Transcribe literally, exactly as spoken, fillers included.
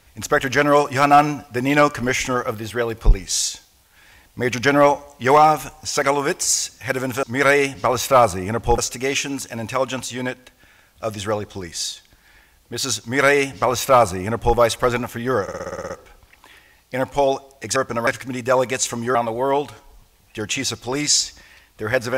Inspector General Yohanan Danino, Commissioner of the Israeli Police. Major General Yoav Segalovitz, Head of Mirei Balistrazi, Interpol Investigations and Intelligence Unit of the Israeli Police. Missus Mirei Balistrazi, Interpol Vice President for Europe. Interpol Executive and Committee delegates from around the world, dear Chiefs of Police, dear Heads of